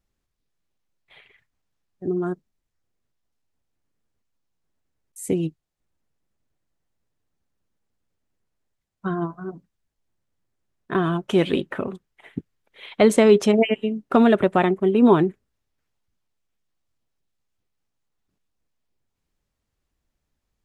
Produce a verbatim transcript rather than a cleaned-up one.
Nomás- Sí. Ah, ah, qué rico. El ceviche, ¿cómo lo preparan con limón?